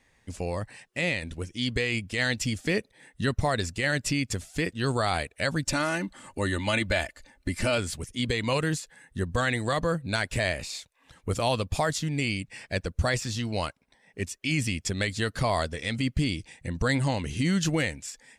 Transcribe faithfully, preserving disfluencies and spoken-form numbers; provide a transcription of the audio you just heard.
for. And with eBay Guarantee Fit, your part is guaranteed to fit your ride every time or your money back. Because with eBay Motors, you're burning rubber, not cash. With all the parts you need at the prices you want, it's easy to make your car the M V P and bring home huge wins.